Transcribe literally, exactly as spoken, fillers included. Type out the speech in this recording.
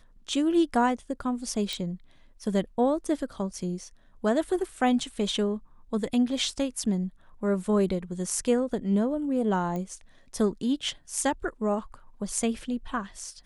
Julie guided the conversation so that all difficulties, whether for the French official or the English statesman, were avoided with a skill that no one realized till each separate rock was safely passed.